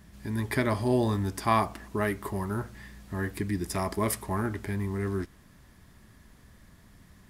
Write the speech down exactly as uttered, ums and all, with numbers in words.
and then cut a hole in the top right corner, or it could be the top left corner, depending whatever.